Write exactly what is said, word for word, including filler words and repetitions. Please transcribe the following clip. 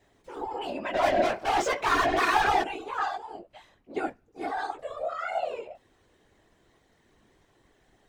ต้องหนีมาโดยหยุดราชการแล้วหรือยังหยุดยาวด้วย